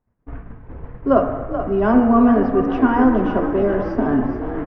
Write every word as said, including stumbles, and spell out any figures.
Look, look, the young woman is with child and shall bear a son.